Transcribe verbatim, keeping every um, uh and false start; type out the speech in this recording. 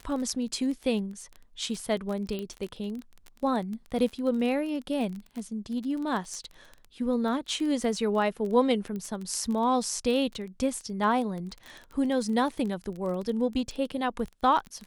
"Promise me two things," she said one day to the king. "One, that if you will marry again, as indeed you must, you will not choose as your wife a woman from some small state or distant island, who knows nothing of the world and will be taken up with thoughts of